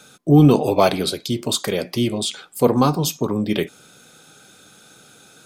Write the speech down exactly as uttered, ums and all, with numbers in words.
Uno o varios equipos creativos formados por un director